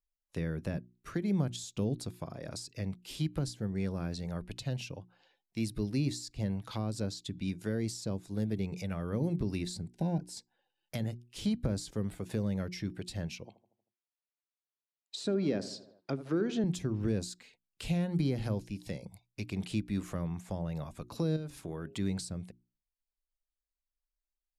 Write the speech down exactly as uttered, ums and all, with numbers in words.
there that pretty much stultify us and keep us from realizing our potential. These beliefs can cause us to be very self-limiting in our own beliefs and thoughts and keep us from fulfilling our true potential. So yes, aversion to risk can be a healthy thing. It can keep you from falling off a cliff or doing something